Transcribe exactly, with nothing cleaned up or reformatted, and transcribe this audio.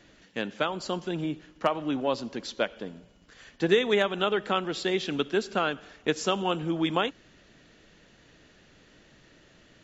and found something he probably wasn't expecting. Today we have another conversation, but this time it's someone who we might